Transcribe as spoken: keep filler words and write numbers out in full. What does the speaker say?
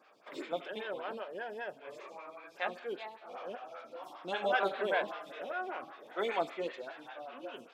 Love to hear. Why not? Yeah, yeah. Sounds good. Yeah. Yeah. No more green. Yeah. Green one's good, yeah. Mm.